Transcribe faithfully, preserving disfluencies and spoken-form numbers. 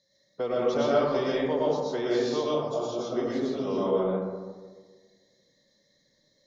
per un certo tempo spesso a suo servizio giovane.